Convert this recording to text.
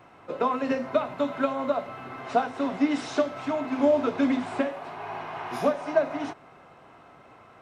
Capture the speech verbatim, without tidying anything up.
Dans les Park d'Auckland, face au vice-champion du monde deux mille sept, voici l'affiche.